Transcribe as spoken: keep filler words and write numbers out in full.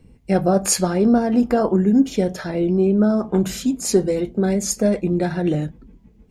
Er war zweimaliger Olympiateilnehmer und Vize-Weltmeister in der Halle.